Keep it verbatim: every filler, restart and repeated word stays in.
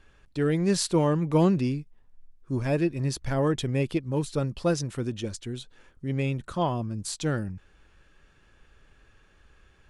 During this storm, Gondi, who had it in his power to make it most unpleasant for the jesters, remained calm and stern.